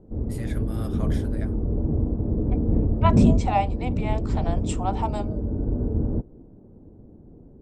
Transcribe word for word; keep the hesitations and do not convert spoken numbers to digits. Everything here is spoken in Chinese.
些什么好吃的呀？那听起来你那边可能除了他们